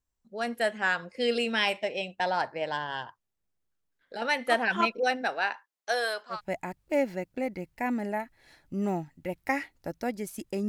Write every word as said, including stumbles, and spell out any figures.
อ้วนจะทำ คือ remind ตัวเองตลอดเวลา แล้วมันจะทำให้อ้วนแบบว่า เออ พอ Avec les decas là non, decas, toto je suis